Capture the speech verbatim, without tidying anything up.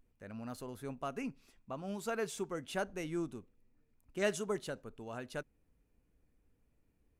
tenemos una solución para ti. Vamos a usar el super chat de YouTube. ¿Qué es el super chat? Pues tú vas al chat